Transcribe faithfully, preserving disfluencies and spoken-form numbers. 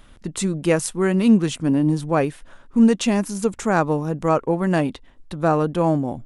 The two guests were an Englishman and his wife, whom the chances of travel had brought overnight to Valedolmo.